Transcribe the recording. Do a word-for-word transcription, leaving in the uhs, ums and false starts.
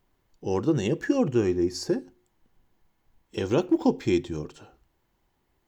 Orada ne yapıyordu öyleyse? Evrak mı kopya ediyordu?